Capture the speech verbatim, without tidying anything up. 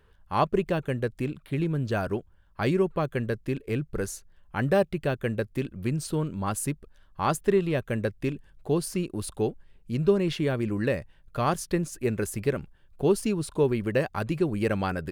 Africa கண்டத்தில் Kilimanjaro, ஐரோப்பா கண்டத்தில் Elbrus, Antarctica கண்டத்தில் வின்ஸோன் மாஸ்ஸிப், ஆஸ்திரேலியா கண்டத்தில் கோஸ்சிஉஸ்கோ, இந்தோனேஷியாவில் உள்ள கார்ஸ்டென்ஸ் என்ற சிகரம் கோசியுஸ்கோவை விட அதிக உயரமானது.